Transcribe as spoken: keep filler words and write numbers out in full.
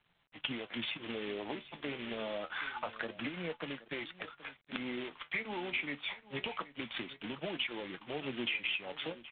такие агрессивные высады, на оскорбления полицейских. И в первую очередь не только полицейский, любой человек может защищаться